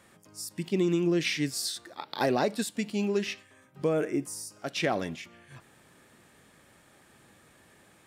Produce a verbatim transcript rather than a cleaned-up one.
Speaking in English is... I like to speak English, but it's a challenge.